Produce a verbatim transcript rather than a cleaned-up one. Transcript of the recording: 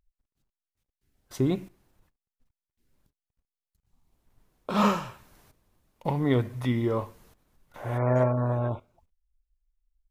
Sì? Oh mio Dio. Eh,